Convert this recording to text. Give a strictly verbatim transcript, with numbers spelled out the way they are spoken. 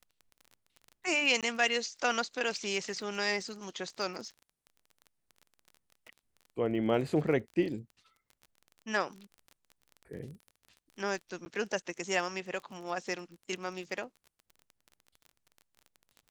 Sí, vienen varios tonos, pero sí, ese es uno de esos muchos tonos. Tu animal es un reptil. No, Ok. no, tú me preguntaste que si era mamífero, ¿cómo va a ser un reptil mamífero?